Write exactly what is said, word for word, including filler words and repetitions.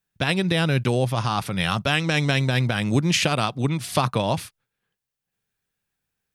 banging down her door for half an hour. Bang, bang, bang, bang, bang. Wouldn't shut up. Wouldn't fuck off.